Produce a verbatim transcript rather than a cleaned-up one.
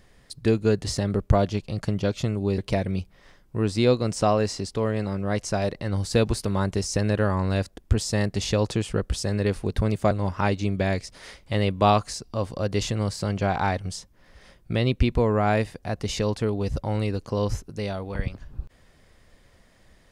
Duga December project in conjunction with Academy. Rosio Gonzalez, historian on right side, and Jose Bustamante, senator on left, present the shelter's representative with twenty-five no hygiene bags and a box of additional sun-dry items. Many people arrive at the shelter with only the clothes they are wearing.